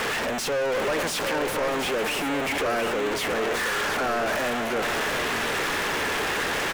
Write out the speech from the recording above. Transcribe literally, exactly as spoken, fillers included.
And so at Lancaster County Farms, you have huge driveways, right? Uh, and the